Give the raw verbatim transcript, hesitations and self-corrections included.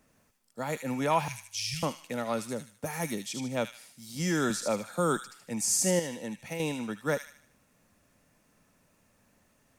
right? And we all have junk in our lives. We have baggage, and we have years of hurt and sin and pain and regret.